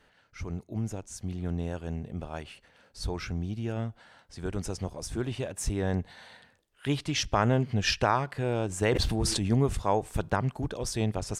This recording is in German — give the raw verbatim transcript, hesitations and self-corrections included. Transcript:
schon Umsatzmillionärin im Bereich Social Media. Sie wird uns das noch ausführlicher erzählen. Richtig spannend, eine starke, selbstbewusste junge Frau, verdammt gut aussehend, was das